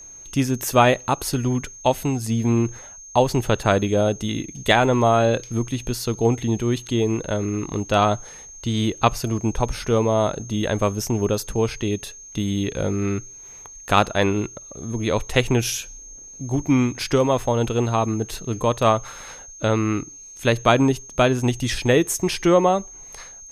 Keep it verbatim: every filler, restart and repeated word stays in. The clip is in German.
diese zwei absolut offensiven Außenverteidiger, die gerne mal wirklich bis zur Grundlinie durchgehen ähm, und da die absoluten Top-Stürmer, die einfach wissen, wo das Tor steht, die ähm, gerade einen wirklich auch technisch guten Stürmer vorne drin haben mit Rigotta. Ähm, vielleicht beide nicht, beides nicht die schnellsten Stürmer,